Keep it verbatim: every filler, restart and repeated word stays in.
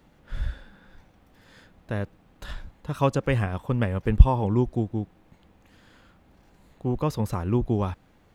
แต่ถ้าเขาจะไปหาคนใหม่มาเป็นพ่อของลูกกูกูกูก็สงสารลูกกูอะ